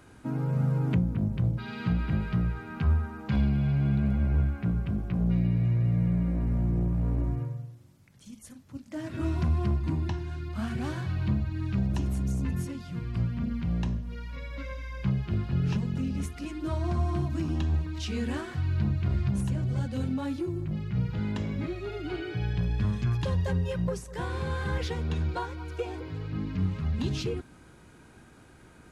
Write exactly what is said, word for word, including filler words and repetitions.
Птицам путь дорогу пора, птицам снится юг. Желтый лист кленовый вчера сел в ладонь мою. Кто-то мне пусть скажет в ответ ничего.